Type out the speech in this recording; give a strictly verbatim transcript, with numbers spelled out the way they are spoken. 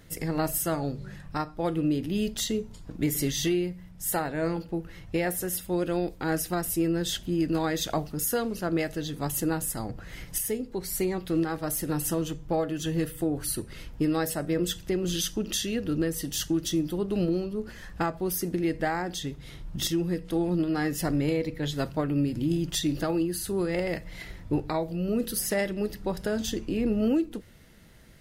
Em relação à poliomielite, B C G, sarampo, essas foram as vacinas que nós alcançamos a meta de vacinação. cem por cento na vacinação de pólio de reforço. E nós sabemos que temos discutido, né, se discute em todo o mundo, a possibilidade de um retorno nas Américas da poliomielite. Então, isso é algo muito sério, muito importante e muito